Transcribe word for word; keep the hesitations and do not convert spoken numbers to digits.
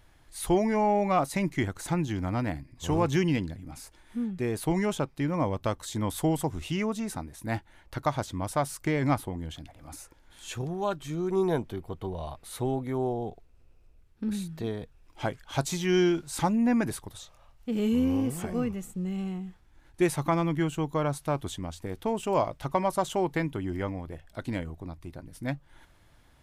創業がせんきゅうひゃくさんじゅうななねん、しょうわじゅうにねんになります、うん、で創業者っていうのが私の曽祖父、ひいおじいさんですね。高橋正助が創業者になります。しょうわじゅうにねんということは創業して、うん、はい、はちじゅうさんねんめです今年。えー、うん、すごいですね。で魚の行商からスタートしまして、当初は高政商店という屋号で商いを行っていたんですね。